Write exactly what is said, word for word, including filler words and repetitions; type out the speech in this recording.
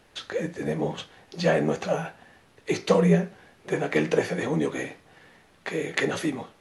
que tenemos ya en nuestra historia desde aquel trece de junio que, que, que nacimos.